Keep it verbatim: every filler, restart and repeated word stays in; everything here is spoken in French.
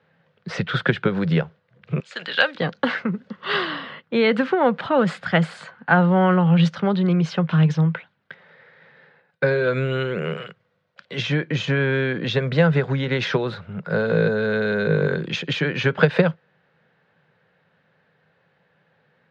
C'est tout ce que je peux vous dire. C'est déjà bien. Et êtes-vous en proie au stress avant l'enregistrement d'une émission, par exemple ? euh, je, je, J'aime bien verrouiller les choses. Euh, je, je, je préfère